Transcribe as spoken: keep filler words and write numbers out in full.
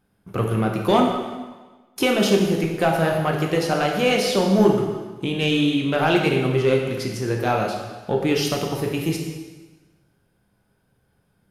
προκριματικών. Και μεσοεπιθετικά θα έχουμε αρκετές αλλαγές. Ο Μουργκ είναι η μεγαλύτερη νομίζω έκπληξη της ενδεκάδας, ο οποίος θα τοποθετηθεί